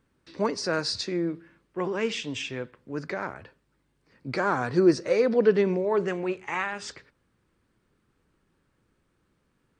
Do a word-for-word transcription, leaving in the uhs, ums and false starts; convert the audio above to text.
points us to relationship with God. God, who is able to do more than we ask